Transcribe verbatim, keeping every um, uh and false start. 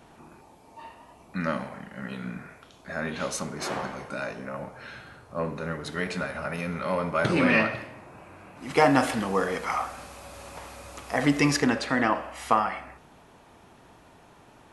No, I mean, how do you tell somebody something like that, you know? Oh, dinner was great tonight, honey, and oh, and by the hey, way... man, you've got nothing to worry about. Everything's gonna turn out fine.